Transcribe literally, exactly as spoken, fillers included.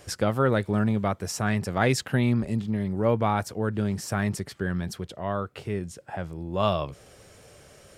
discover, like learning about the science of ice cream, engineering robots, or doing science experiments, which our kids have loved.